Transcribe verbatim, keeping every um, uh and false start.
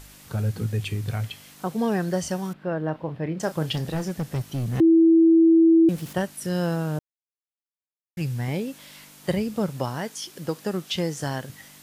alături de cei dragi. Acum mi-am dat seama că la conferința Concentrează-te pe tine invitați uh, mei, trei bărbați, doctorul Cezar,